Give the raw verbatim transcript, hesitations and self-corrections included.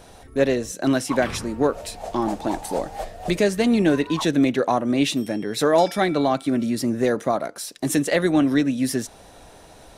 That is, unless you've actually worked on a plant floor. Because then you know that each of the major automation vendors are all trying to lock you into using their products. And since everyone really uses